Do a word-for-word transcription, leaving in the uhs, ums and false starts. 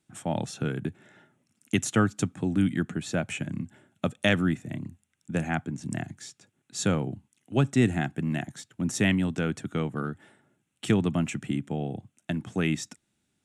falsehood, it starts to pollute your perception of everything that happens next. So, what did happen next when Samuel Doe took over, killed a bunch of people, and placed